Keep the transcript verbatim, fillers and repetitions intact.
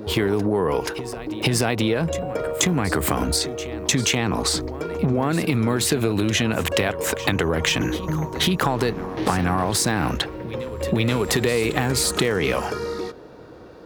hear the world. His idea? Two microphones, two channels, one immersive illusion of depth and direction. He called it binaural sound. We know it today as stereo.